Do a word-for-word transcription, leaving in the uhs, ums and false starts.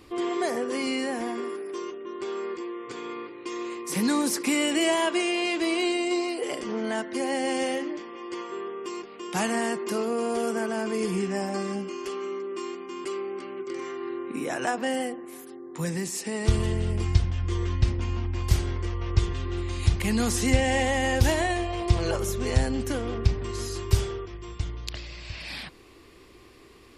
medida se nos quede a vivir en la piel para toda la vida, y a la vez puede ser que nos lleven los vientos.